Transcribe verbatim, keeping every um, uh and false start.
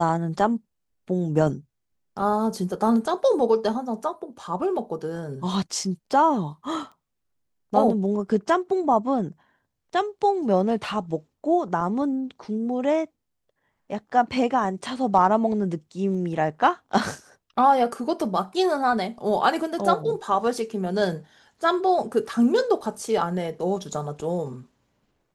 나는 짬뽕면. 아, 진짜 나는 짬뽕 먹을 때 항상 짬뽕 밥을 먹거든. 아, 진짜? 나는 어, 뭔가 그 짬뽕밥은 짬뽕면을 다 먹고 남은 국물에 약간 배가 안 차서 말아먹는 느낌이랄까? 아, 야, 그것도 맞기는 하네. 어, 아니, 근데 어. 짬뽕 밥을 시키면은 짬뽕, 그 당면도 같이 안에 넣어주잖아, 좀.